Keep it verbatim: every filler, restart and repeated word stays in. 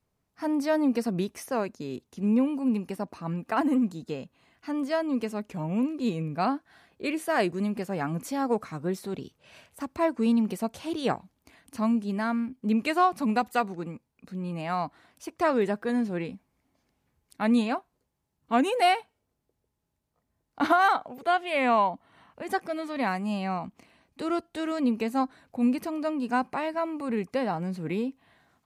한지연님께서 믹서기, 김용국님께서 밤 까는 기계, 한지연님께서 경운기인가? 일사이구님께서 양치하고 가글 소리, 사팔구이님께서 캐리어, 정기남님께서 정답자 분이네요. 식탁 의자 끄는 소리. 아니에요? 아니네? 아, 오답이에요. 의자 끄는 소리 아니에요. 뚜루뚜루님께서 공기청정기가 빨간불일 때 나는 소리.